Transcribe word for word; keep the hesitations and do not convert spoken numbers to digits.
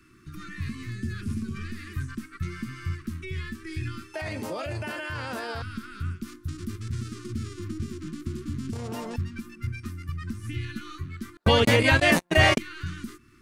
Y a ti no te importa nada. Joyería de estrellas.